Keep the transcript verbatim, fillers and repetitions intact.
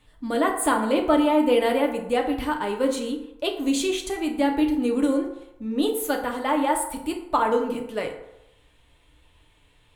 मला चांगले पर्याय देणाऱ्या विद्यापीठाऐवजी एक विशिष्ट विद्यापीठ निवडून मीच स्वतःला या स्थितीत पाडून घेतलंय.